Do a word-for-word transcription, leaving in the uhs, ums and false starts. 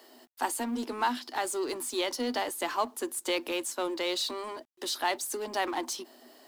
Was haben die gemacht? Also in Seattle, da ist der Hauptsitz der Gates Foundation, beschreibst du in deinem Artikel,